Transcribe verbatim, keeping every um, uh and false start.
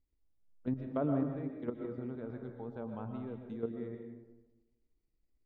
Principalmente creo que eso es lo que hace que el juego sea más divertido que